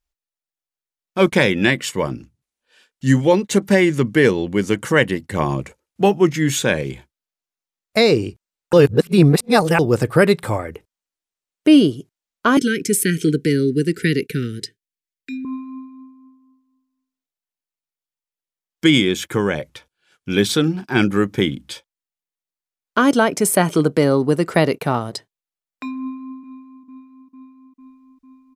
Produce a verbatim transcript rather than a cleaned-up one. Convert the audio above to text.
Okay, next one. You want to pay the bill with a credit card. What would you say? A. With a credit card. B. I'd like to settle the bill with a credit card. B is correct. Listen and repeat. I'd like to settle the bill with a credit card.